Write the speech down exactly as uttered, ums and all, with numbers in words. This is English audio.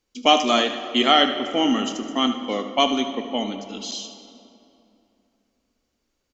Spotlight, he hired performers to front for public performances.